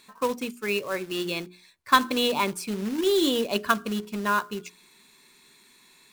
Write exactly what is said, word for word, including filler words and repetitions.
cruelty-free or vegan company. And to me, a company cannot be